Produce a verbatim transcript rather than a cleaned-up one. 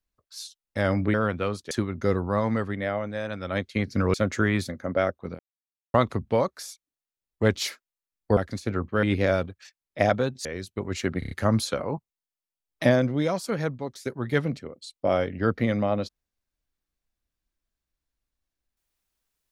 And we were in those days who would go to Rome every now and then in the nineteenth and early centuries and come back with a trunk of books, which were I considered we had abbots, but which had become so. And we also had books that were given to us by European monasteries.